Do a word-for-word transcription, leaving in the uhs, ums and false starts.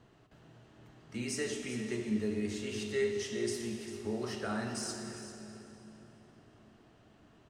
Diese spielte in der Geschichte Schleswig-Holsteins